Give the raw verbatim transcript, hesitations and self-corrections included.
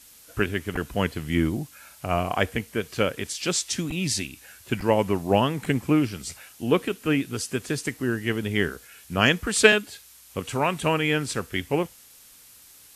particular point of view. Uh, I think that uh, it's just too easy to draw the wrong conclusions. Look at the, the statistic we were given here. nine percent of Torontonians are people of